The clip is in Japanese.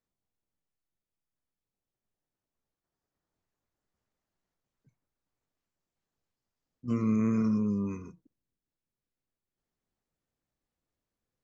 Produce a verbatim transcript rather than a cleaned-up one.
うーん。